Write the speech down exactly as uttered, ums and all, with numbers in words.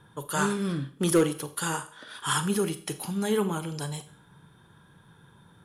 とか、うん、緑とか、ああ、緑ってこんな色もあるんだね